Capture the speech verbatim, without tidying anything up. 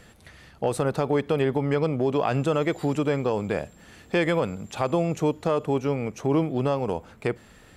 어선에 타고 있던 일곱 명은 모두 안전하게 구조된 가운데 해경은 자동 조타 도중 졸음 운항으로 개...